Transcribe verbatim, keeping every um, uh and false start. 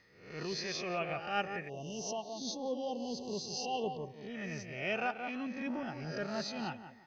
Rusia solo haga parte de la mesa y su gobierno es procesado por crímenes de guerra en un tribunal internacional.